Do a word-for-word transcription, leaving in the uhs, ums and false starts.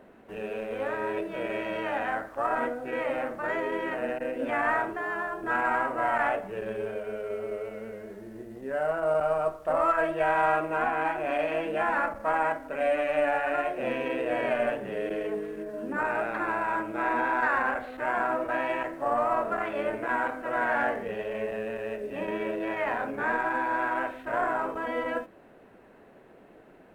Синие кости были явно на воде. Я то я на я патре на на шалековой на траве на шале.